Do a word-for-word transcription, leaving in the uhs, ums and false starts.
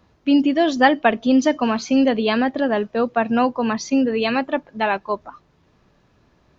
vint-i-dos d'alt per quinze coma cinc de diàmetre del peu per nou coma cinc de diàmetre de la copa.